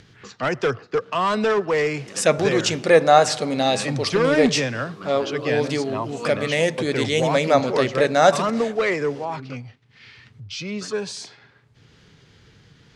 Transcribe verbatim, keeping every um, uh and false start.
All right, they're they're on their way sa budućim prednacrtom i nazivom, pošto mi već uh, ovdje u, u kabinetu i odjeljenjima imamo taj prednacrt. On the way they're walking, Jesus